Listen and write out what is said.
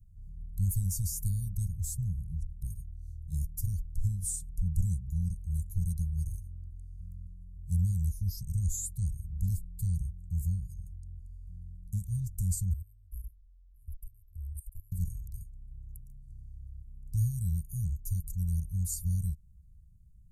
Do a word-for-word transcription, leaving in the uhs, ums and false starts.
De finns i städer och småorter, i trapphus, på bryggor och i korridorer. I människors röster, blickar och val. I allt det som skriver om det. Det här är anteckningar om Sverige.